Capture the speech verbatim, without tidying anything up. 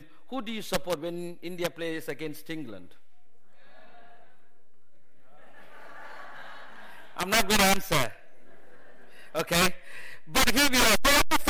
who do you support when India plays against England? I'm not going to answer. Okay, but here we are.